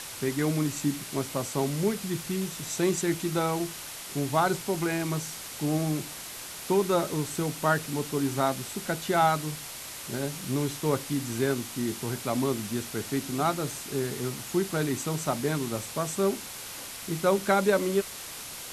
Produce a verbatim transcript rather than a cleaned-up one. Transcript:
Peguei um município com uma situação muito difícil, sem certidão, com vários problemas, com todo o seu parque motorizado sucateado, né? Não estou aqui dizendo que estou reclamando de ex-prefeito, nada, eu fui para a eleição sabendo da situação, então cabe a mim